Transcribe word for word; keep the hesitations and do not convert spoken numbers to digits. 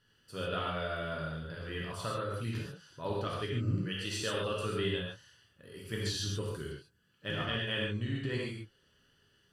Dat we daar uh, weer af zouden vliegen. Maar ook dacht ik, mm-hmm. weet je, stel dat we winnen. Ik vind het seizoen toch kut. En, en, en nu denk ik,